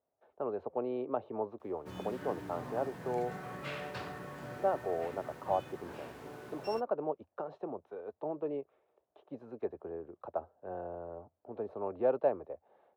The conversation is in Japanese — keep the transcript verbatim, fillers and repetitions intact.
なのでそこにまあ紐づくように、そこに興味関心ある人がこうなんか変わっていくみたいな。でもその中でも一貫してもずっと本当に聞き続けてくれる方、えー、本当にそのリアルタイムで